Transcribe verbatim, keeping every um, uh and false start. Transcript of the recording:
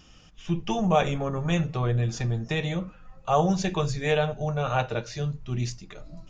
Su tumba y monumento en el cementerio aún se consideran una atracción turística.